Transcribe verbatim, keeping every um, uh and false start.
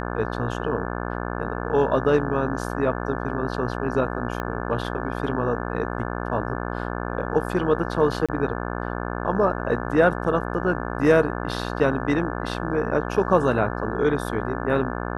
Evet, çalışıyorum ama yani o aday mühendisliği yaptığım firmada çalışmayı zaten düşünüyorum. Başka bir firmadan e, teklif aldım. E, o firmada çalışabilirim. Ama e, diğer tarafta da diğer iş, yani benim işimle yani çok az alakalı, öyle söyleyeyim. Yani